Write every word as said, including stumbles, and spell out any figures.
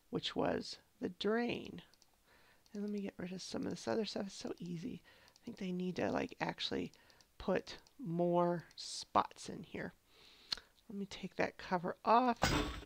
which was the drain. And let me get rid of some of this other stuff. It's so easy. I think they need to like actually put more spots in here. Let me take that cover off.